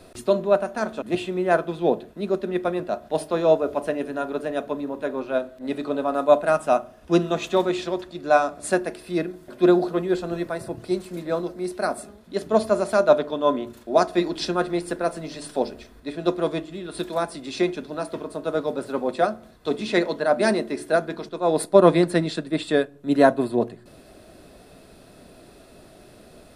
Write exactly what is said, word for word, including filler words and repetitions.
Stąd była ta tarcza, dwieście miliardów złotych. Nikt o tym nie pamięta. Postojowe, płacenie wynagrodzenia, pomimo tego, że niewykonywana była praca. Płynnościowe środki dla setek firm, które uchroniły, szanowni państwo, pięć milionów miejsc pracy. Jest prosta zasada w ekonomii. Łatwiej utrzymać miejsce pracy niż je stworzyć. Gdybyśmy doprowadzili do sytuacji dziesięć do dwunastu procent bezrobocia, to dzisiaj odrabianie tych strat by kosztowało sporo więcej niż te dwieście miliardów złotych.